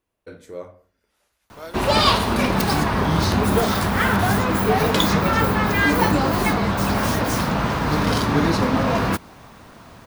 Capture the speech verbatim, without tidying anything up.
Tu vois.